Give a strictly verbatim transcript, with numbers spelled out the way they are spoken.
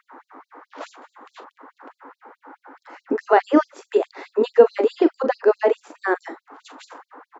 Говорила тебе, не говорили, куда говорить надо.